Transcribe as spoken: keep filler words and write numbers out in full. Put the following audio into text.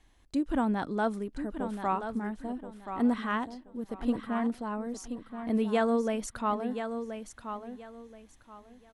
Do put on that lovely purple frock, lovely Martha, frock, and the hat Martha, with the pink cornflowers, and the yellow lace collar, and the yellow lace collar.